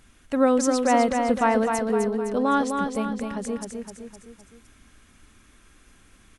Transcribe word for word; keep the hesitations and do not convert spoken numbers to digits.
The rose is red, the violet's blue, the law's the thing because it's